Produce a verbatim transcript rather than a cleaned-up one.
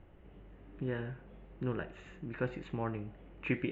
ya no lights because it's morning three P_M